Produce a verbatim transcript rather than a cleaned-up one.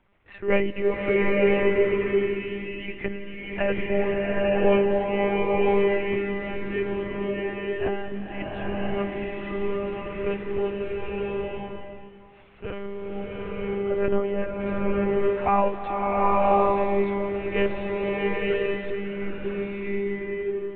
Radio you can add more and it's so I don't know yet how to